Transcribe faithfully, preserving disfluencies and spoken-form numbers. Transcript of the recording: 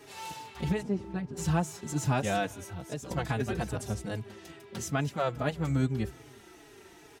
Ich weiß nicht, vielleicht ist es Hass. Es ist Hass. Ja, es ist Hass. Es ist, man kann es Hass nennen. Es ist manchmal, manchmal mögen wir